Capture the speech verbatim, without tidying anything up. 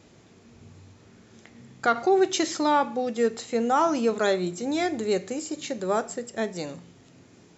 какого числа будет финал евровидения две тысячи двадцать один